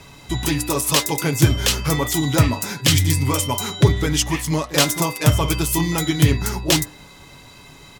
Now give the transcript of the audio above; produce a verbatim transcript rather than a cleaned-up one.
Du bringst, das hat doch keinen Sinn. Hör mal zu und lern mal, wie ich diesen Vers mach. Und wenn ich kurz mal ernsthaft, ernsthaft wird es unangenehm. Und